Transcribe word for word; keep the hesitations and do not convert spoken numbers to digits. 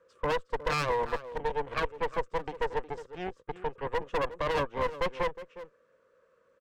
is for us to die or look to live in healthcare system because of disputes between provincial and federal jurisdiction.